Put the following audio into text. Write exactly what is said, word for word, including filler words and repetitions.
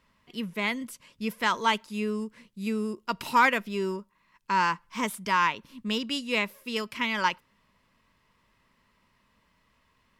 event you felt like you you a part of you uh has died. Maybe you have feel kind of like